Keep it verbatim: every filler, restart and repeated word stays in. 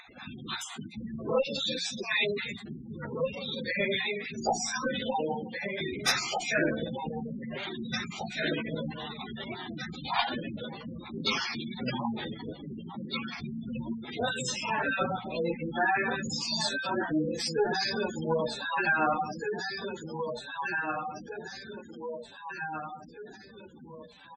Let's have a dance,